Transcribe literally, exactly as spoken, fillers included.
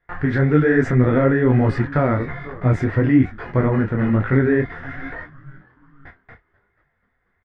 پیژندل سندرغاړي او موسیقار آصف علي خپرونې ته مېلمه کړی دی.